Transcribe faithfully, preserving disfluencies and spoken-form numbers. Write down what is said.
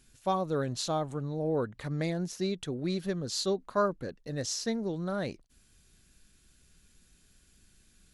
Father and Sovereign Lord commands thee to weave him a silk carpet in a single night.